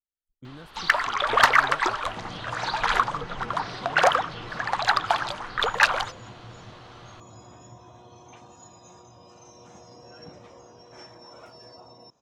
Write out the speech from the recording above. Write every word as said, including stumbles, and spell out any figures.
Une instruction.